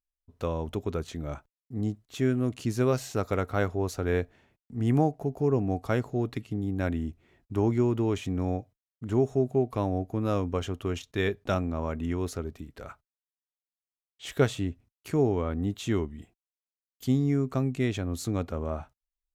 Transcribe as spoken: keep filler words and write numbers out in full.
った男たちが日中の気ぜわしさから解放され、身も心も開放的になり、同業同士の情報交換を行う場所として談話は利用されていた。しかし今日は日曜日、金融関係者の姿は